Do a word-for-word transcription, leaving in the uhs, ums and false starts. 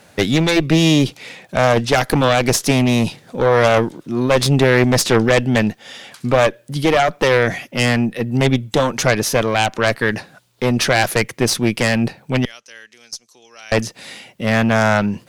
You may be uh, Giacomo Agostini or a legendary Mister Redman, but you get out there and maybe don't try to set a lap record in traffic this weekend when you're out there doing some cool rides. And um,